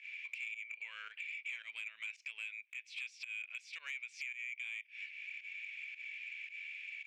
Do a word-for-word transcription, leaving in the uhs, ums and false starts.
cocaine or heroin or mescaline. It's just a, a story of a C I A guy